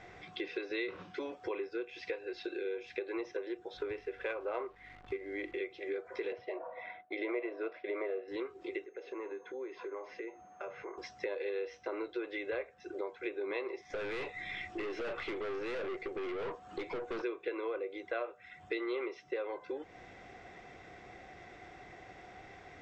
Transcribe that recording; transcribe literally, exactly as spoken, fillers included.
qui faisait tout pour les autres jusqu'à euh, jusqu'à donner sa vie pour sauver ses frères d'armes qui lui, euh, qui lui a coûté la sienne. Il aimait les autres, il aimait la vie, il était passionné de tout et se lançait à fond. C'était euh, c'est un autodidacte dans tous les domaines et savait les apprivoiser avec brio. Il composait au piano, à la guitare, peignait, mais c'était avant tout